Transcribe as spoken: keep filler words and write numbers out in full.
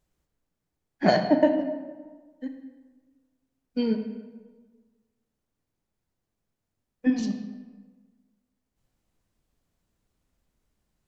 嗯嗯